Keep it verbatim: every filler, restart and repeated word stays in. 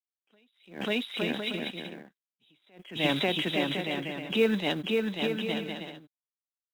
Place here, place here. He said to them, he said to them, give them, give them, give them.